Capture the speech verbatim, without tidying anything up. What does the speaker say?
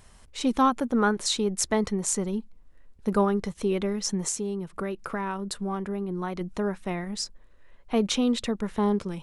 She thought that the months she had spent in the city, the going to theaters and the seeing of great crowds wandering in lighted thoroughfares, had changed her profoundly.